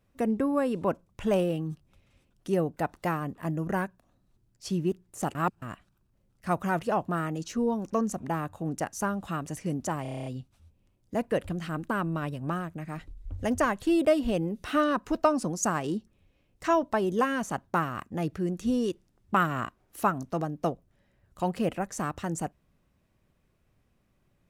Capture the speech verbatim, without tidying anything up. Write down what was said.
กันด้วยบทเพลงเกี่ยวกับการอนุรักษ์ชีวิตสัตว์ป่าข่าวคราวที่ออกมาในช่วงต้นสัปดาห์คงจะสร้างความสะเทือนใจและเกิดคำถามตามมาอย่างมากนะคะหลังจากที่ได้เห็นภาพผู้ต้องสงสัยเข้าไปล่าสัตว์ป่าในพื้นที่ป่าฝั่งตะวันตกของเขตรักษาพันธุ์สัตว์